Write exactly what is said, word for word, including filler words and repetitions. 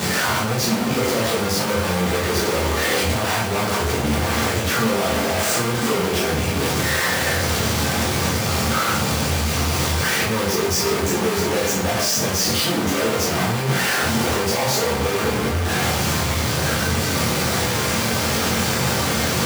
I went to Eagle Fest in the summer a couple days ago, and I had one cooking me. I can turn a lot of food for the journey. You know, it's, it's, it's, it's, it's, that's, that's huge, right? It's not, but it's also a burden.